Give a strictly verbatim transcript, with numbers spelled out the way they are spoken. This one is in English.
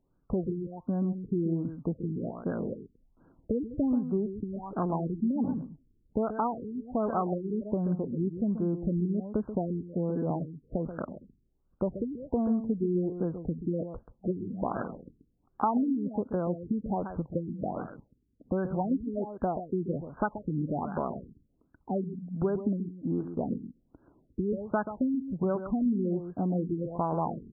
because we want them to defeat their weight. Big things Zeus wants a lot of money. There are also a lot of things that you can do to make the site area safer. The first thing to do is to get gold bars. On the market, there are two types of gold bars. There's one type that is a suction grab bar. I would not use them. These suctions will come loose and they will fall off.